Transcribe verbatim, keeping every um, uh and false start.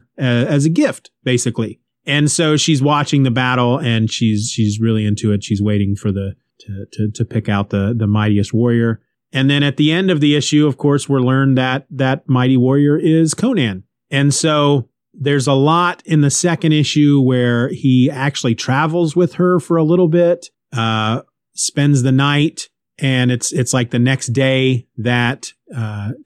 uh, as a gift, basically. And so she's watching the battle, and she's she's really into it. She's waiting for the to to, to pick out the the mightiest warrior. And then at the end of the issue, of course, we're learned that that mighty warrior is Conan. And so there's a lot in the second issue where he actually travels with her for a little bit, uh, spends the night, and it's it's like the next day that uh,